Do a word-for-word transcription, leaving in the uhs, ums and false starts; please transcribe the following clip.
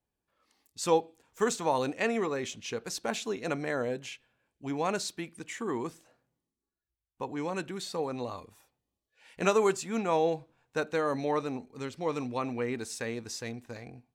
So, first of all, in any relationship, especially in a marriage, we want to speak the truth, but we want to do so in love. In other words, you know that there are more than there's more than one way to say the same thing.